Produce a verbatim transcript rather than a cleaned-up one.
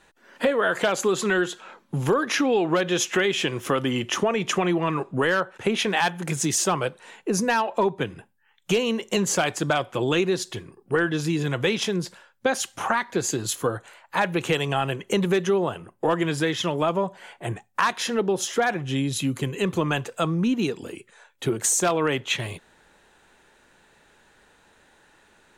Hey, Rarecast listeners. Virtual registration for the twenty twenty-one Rare Patient Advocacy Summit is now open. Gain insights about the latest in rare disease innovations, best practices for advocating on an individual and organizational level, and actionable strategies you can implement immediately to accelerate change.